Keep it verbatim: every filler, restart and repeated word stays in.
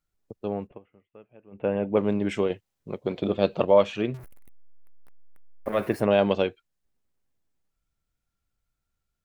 تمنتاشر. طيب حلو، انت يعني اكبر مني بشويه. انا كنت دفعه اربعة وعشرين. عملت إيه في ثانويه عامه طيب؟